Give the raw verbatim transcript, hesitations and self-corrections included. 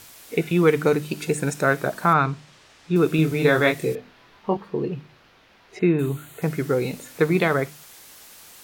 if you were to go to keep chasing the stars dot com, you would be redirected, hopefully, to Pimp Your Brilliance. The redirect